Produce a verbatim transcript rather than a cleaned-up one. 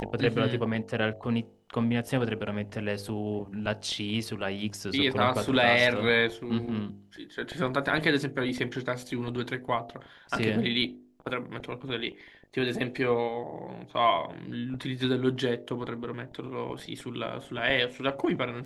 E potrebbero Mhm. tipo mettere alcune combinazioni, potrebbero metterle sulla C, sulla X, Sì, su esatto, qualunque altro sulla tasto. R, su... Mhm. sì, cioè, ci sono tanti, anche ad esempio i semplici tasti uno, due, tre, quattro, anche Sì. quelli lì, potrebbero mettere qualcosa lì. Tipo ad esempio, non so, l'utilizzo dell'oggetto potrebbero metterlo, sì, sulla, sulla E o sulla Q, mi pare, non